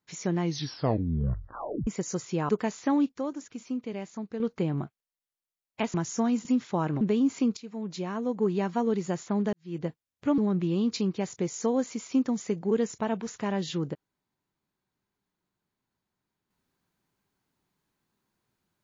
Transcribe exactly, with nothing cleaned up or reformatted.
profissionais de saúde, ciência social, educação e todos que se interessam pelo tema. Essas ações informam, também incentivam o diálogo e a valorização da vida, promovem um ambiente em que as pessoas se sintam seguras para buscar ajuda.